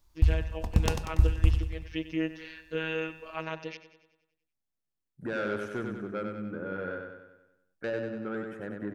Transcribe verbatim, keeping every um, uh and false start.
sich halt auch in eine andere Richtung entwickelt, äh, anhand der... Ja, das stimmt. Und dann, äh, werden neue Champions